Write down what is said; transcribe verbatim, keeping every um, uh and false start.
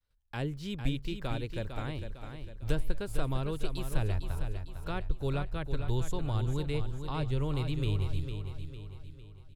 L G B T कार्यकर्ताएं दस्तखत समारोह च हिस्सा लैता। घट्ट कोला घट्ट दो सौ माह्नुएं दे हाजर होने दी मेद ही।